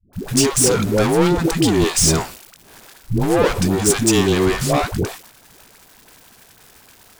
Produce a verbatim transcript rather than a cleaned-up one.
Птица довольно-таки весел. Вот незатейливые факты.